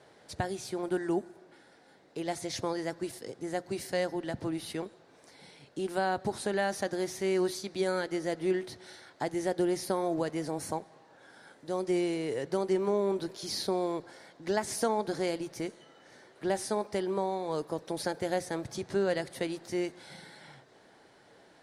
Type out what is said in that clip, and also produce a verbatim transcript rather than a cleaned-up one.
disparition de l'eau et l'assèchement des aquifères, des aquifères ou de la pollution. Il va pour cela s'adresser aussi bien à des adultes, à des adolescents ou à des enfants, dans des, dans des mondes qui sont glaçants de réalité, glaçants tellement, quand on s'intéresse un petit peu à l'actualité,